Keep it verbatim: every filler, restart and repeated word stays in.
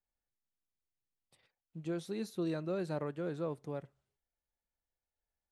Yo estoy estudiando desarrollo de software.